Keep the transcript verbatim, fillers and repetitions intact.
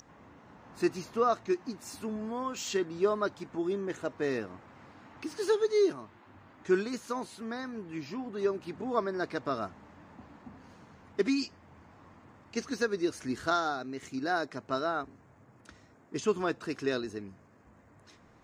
Cette histoire que Itzumo shel Yom HaKippurim mechaper. Qu'est-ce que ça veut dire? Que l'essence même du jour de Yom Kippour amène la kapara. Et puis, qu'est-ce que ça veut dire? Slicha, mechila, kapara. Les choses vont être très claires, les amis.